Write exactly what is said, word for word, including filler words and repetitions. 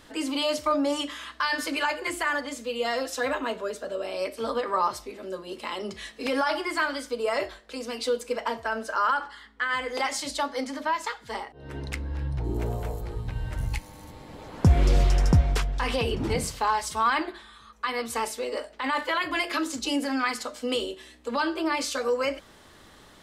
these videos from me. Um, so if you're liking the sound of this video, sorry about my voice by the way, it's a little bit raspy from the weekend. If you're liking the sound of this video, please make sure to give it a thumbs up, and let's just jump into the first outfit. Okay, this first one I'm obsessed with, and I feel like when it comes to jeans and a nice top for me, the one thing I struggle with